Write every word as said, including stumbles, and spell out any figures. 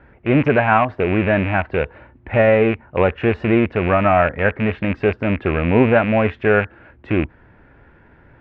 into the house that we then have to pay electricity to run our air conditioning system, to remove that moisture, to